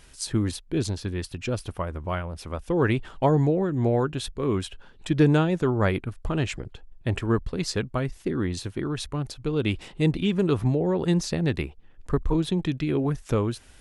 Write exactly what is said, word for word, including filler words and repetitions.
whose business it is to justify the violence of authority, are more and more disposed to deny the right of punishment and to replace it by theories of irresponsibility and even of moral insanity, proposing to deal with those